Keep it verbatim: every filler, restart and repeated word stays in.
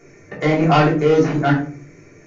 At any early age he earned